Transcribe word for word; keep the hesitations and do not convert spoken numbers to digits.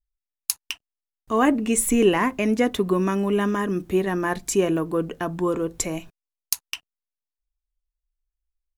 Owadgi Sila en jatugo mang'ula mar mpira mar tielo god abworo tee.